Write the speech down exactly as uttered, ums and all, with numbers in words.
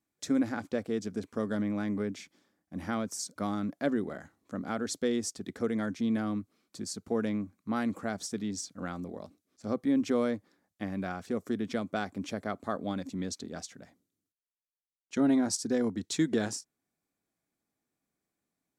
two and a half decades of this programming language and how it's gone everywhere, from outer space to decoding our genome to supporting Minecraft cities around the world. So I hope you enjoy, and uh, feel free to jump back and check out part one if you missed it yesterday. Joining us today will be two guests.